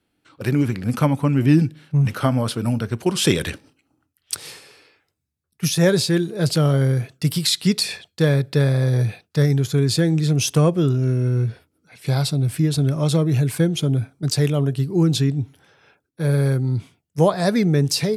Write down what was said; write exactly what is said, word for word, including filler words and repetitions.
Og den udvikling, den kommer kun med viden, mm. men den kommer også ved nogen, der kan producere det. Du sagde det selv, altså det gik skidt, da, da, da industrialiseringen ligesom stoppede øh, halvfjerdserne, firserne, også op i halvfemserne. Man taler om, der gik uden til den. Øh, hvor er vi mentalt